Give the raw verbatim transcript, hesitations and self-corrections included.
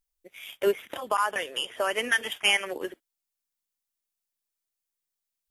it was still bothering me, so I didn't understand what was